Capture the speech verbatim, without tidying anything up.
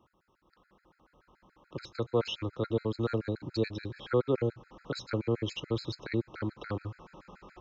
Простоквашино, когда узнали дяди Федора, остановишь, что состоит там-там.